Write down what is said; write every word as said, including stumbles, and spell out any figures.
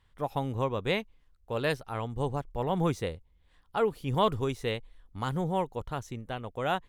ছাত্ৰসংঘৰ বাবে কলেজ আৰম্ভ হোৱাত পলম হৈছে আৰু সিহঁত হৈছে মানুহৰ কথা চিন্তা নকৰা